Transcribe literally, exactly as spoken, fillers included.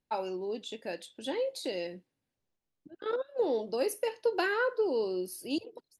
e lúdica, tipo, gente, não, dois perturbados.